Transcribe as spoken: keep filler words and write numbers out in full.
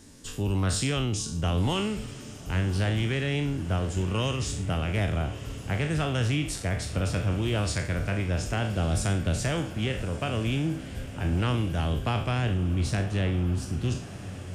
formacions del món ens alliberin dels horrors de la guerra. Aquest és el desig que ha expressat avui el secretari d'Estat de la Santa Seu, Pietro Parolin, en nom del Papa, en un missatge institucional